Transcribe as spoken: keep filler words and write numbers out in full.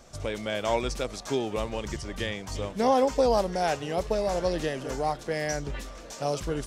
Play Madden. All this stuff is cool, but I want to get to the game. So no, I don't play a lot of Madden. You know, I play a lot of other games, like Rock Band. That was pretty